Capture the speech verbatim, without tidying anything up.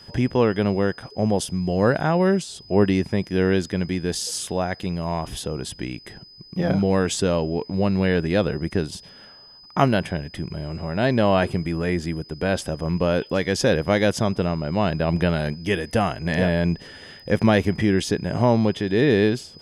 People are going to work almost more hours, or do you think there is going to be this slacking off, so to speak, yeah. more so one way or the other? Because I'm not trying to toot my own horn. I know I can be lazy with the best of them, but like I said, if I got something on my mind, I'm going to get it done. Yeah. And if my computer's sitting at home, which it is,